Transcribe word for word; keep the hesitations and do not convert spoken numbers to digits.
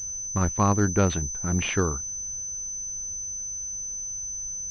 My father doesn't, I'm sure.